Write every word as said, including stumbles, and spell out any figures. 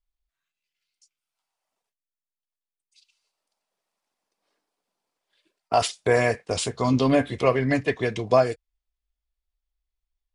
Aspetta, secondo me qui probabilmente qui a Dubai